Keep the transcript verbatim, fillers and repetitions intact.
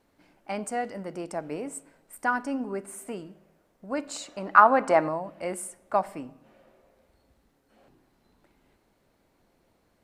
entered in the database starting with C, which in our demo is coffee.